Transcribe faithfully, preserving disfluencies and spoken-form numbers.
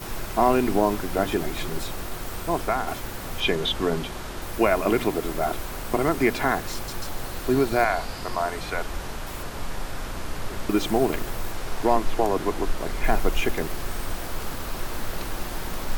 All in one, congratulations. What's that? Seamus grinned. Well, a little bit of that, but I meant the attacks. We were there, Hermione said. This morning, Ron swallowed what looked like half a chicken.